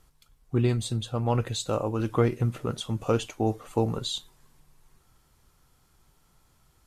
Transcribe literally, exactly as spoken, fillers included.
Williamson's harmonica style was a great influence on post-war performers.